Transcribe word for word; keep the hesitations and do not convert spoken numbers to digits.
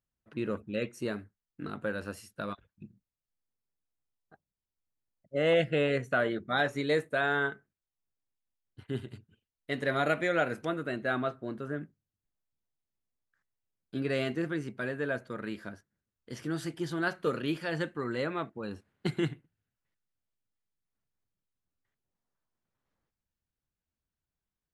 Piroflexia. No, pero esa sí estaba. Eje, está bien fácil, está. Entre más rápido la respondo, también te da más puntos, ¿eh? Ingredientes principales de las torrijas. Es que no sé qué son las torrijas, es el problema, pues.